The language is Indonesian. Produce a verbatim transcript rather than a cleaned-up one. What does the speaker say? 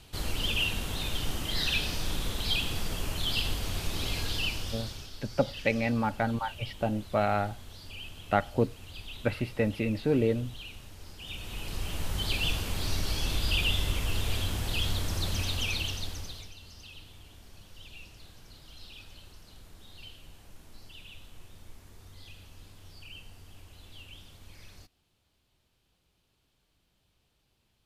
Tetap pengen makan manis tanpa takut resistensi insulin,